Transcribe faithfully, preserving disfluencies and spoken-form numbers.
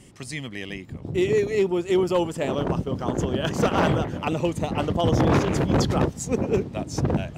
presumably illegal. It, it, it was it was overturned by Blackpool Council, yes, and, and the hotel and the policy was since been scrapped. That's uh,